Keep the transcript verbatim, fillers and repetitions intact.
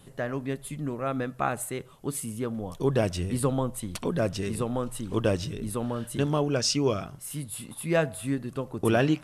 cette année, ou bien tu n'auras même pas assez au sixième mois. Ils ont menti. Ils ont menti. Ils ont menti. Si tu, tu as Dieu de ton côté,